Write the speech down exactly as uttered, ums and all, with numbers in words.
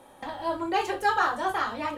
เออมึงได้ชุดเจ้าบ่าวเจ้าสาวยัง